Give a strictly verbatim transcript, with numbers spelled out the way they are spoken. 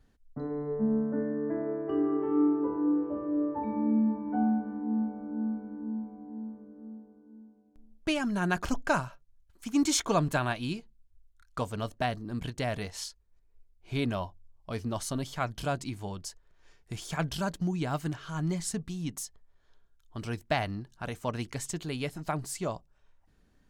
Be am Nana Crwca? Fi di'n disgwyl amdana i? Gofynodd Ben yn bryderus. Heno oedd noson y lladrad i fod, y lladrad mwyaf yn hanes y byd. Ond roedd Ben ar ei ffordd i gystadleuaeth ddawnsio,